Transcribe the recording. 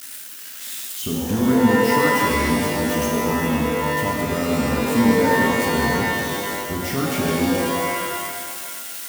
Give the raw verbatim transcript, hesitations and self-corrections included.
So during the church age, which is what we're going to talk about in a few decades later, the church age